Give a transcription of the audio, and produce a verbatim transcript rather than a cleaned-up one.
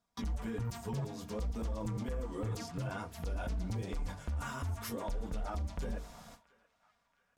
Pitfalls, but the mirrors laugh at me. I've crawled out bed